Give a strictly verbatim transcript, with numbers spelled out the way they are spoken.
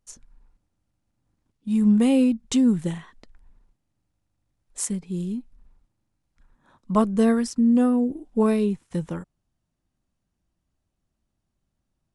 "You may do that," said he, "but there is no way thither.